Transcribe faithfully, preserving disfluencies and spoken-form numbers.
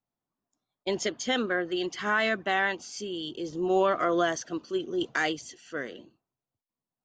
In September, the entire Barents Sea is more or less completely ice-free.